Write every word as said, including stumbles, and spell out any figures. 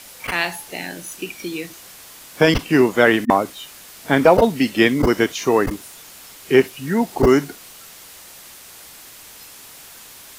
cast and speak to you. Thank you very much. And I will begin with a choice. If you could